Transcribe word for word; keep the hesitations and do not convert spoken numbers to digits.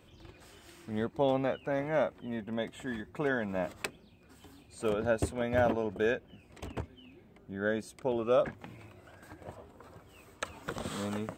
when you're pulling that thing up, you need to make sure you're clearing that. So it has to swing out a little bit. You ready to pull it up? And you